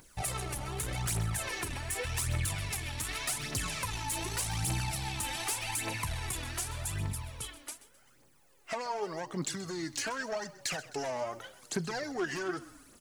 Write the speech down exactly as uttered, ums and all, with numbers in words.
Hello and welcome to the Terry White Tech Blog. Today we're here to